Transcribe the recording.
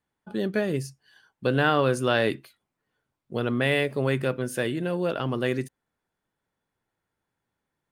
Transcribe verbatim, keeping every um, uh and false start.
and pace. But now it's like when a man can wake up and say, "You know what? I'm a lady